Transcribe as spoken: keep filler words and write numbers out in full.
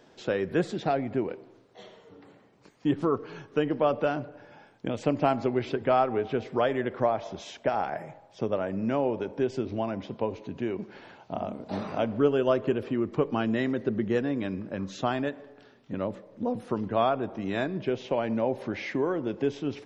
say, this is how you do it. You ever think about that? You know, sometimes I wish that God would just write it across the sky so that I know that this is what I'm supposed to do. Uh, I'd really like it if He would put my name at the beginning and, and sign it, you know, love from God at the end, just so I know for sure that this is